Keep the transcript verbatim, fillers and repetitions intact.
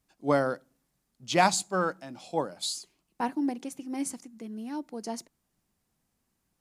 where Jasper and Horace. Υπάρχουν μερικές στιγμές σε αυτή την ταινία όπου ο Jasper